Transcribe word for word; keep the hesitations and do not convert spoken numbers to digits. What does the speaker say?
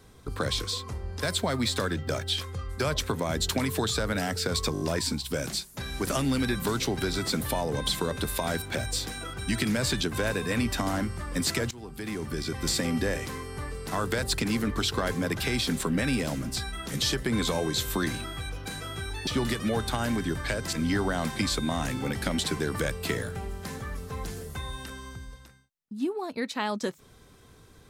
are precious. That's why we started Dutch. Dutch provides twenty-four seven access to licensed vets with unlimited virtual visits and follow-ups for up to five pets. You can message a vet at any time and schedule a video visit the same day. Our vets can even prescribe medication for many ailments, and shipping is always free. You'll get more time with your pets and year-round peace of mind when it comes to their vet care. You want your child to